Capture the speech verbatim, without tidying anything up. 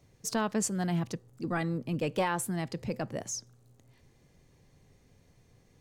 office, and then I have to run and get gas, and then I have to pick up this.